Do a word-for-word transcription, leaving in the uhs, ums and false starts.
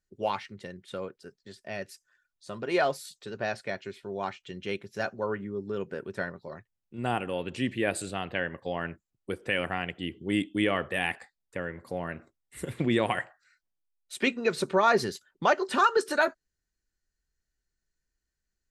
Washington. So it's, it just adds somebody else to the pass catchers for Washington. Jake, does that worry you a little bit with Terry McLaurin? Not at all. The G P S is on Terry McLaurin with Taylor Heinicke. We we are back, Terry McLaurin. We are. Speaking of surprises, Michael Thomas did not